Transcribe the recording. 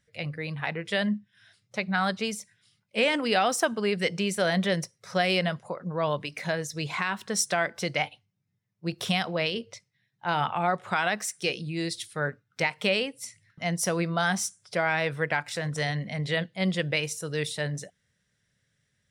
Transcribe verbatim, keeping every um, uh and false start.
and green hydrogen technologies. And we also believe that diesel engines play an important role because we have to start today. We can't wait. Uh, our products get used for decades. And so we must drive reductions in engine, engine-based solutions.